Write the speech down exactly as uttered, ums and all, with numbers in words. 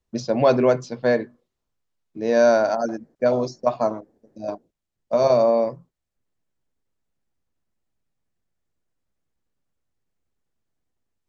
بيسموها دلوقتي سفاري، اللي هي قعدة جو الصحراء بتاع. اه اه.